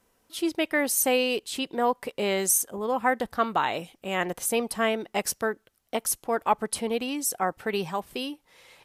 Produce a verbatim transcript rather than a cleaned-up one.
Cheesemakers say cheap milk is a little hard to come by, and at the same time, export export opportunities are pretty healthy.